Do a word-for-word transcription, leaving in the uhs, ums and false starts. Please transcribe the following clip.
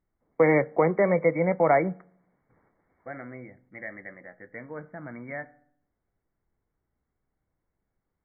Pues cuénteme qué tiene por ahí. Bueno, mira, mira, mira, mira, te tengo esta manilla